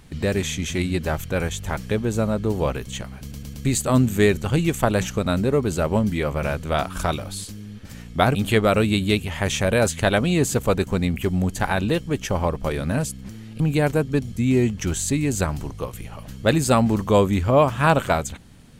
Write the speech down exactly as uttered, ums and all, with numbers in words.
در شیشه‌ای دفترش تقه بزند و وارد شود. بیست آن وردهای فلش کننده را به زبان بیاورد و خلاص. بر اینکه برای یک حشره از کلمه استفاده کنیم که متعلق به چهار پایان است، می‌گردد به دی جثه زنبورگاوی‌ها. ولی زنبورگاوی‌ها هر قدر